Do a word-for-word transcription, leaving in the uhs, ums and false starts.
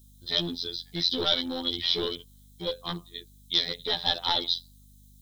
attendances. He's still having more than he should, but um, yeah, Gaff had eight.